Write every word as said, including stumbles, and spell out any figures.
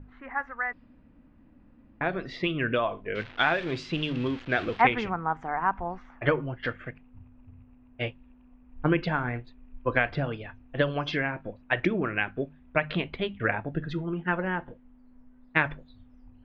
She has a red... I haven't seen your dog, dude. I haven't even seen you move from that location. Everyone loves our apples. I don't want your freaking... Hey, how many times will I tell you? I don't want your apples. I do want an apple, but I can't take your apple because you won't let me have an apple. Apples.